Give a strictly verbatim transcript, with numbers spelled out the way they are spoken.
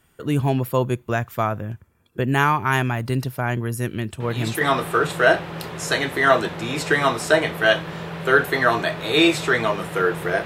homophobic black father, but now I am identifying resentment toward him. D string on the first fret, second finger on the D string on the second fret, third finger on the A string on the third fret,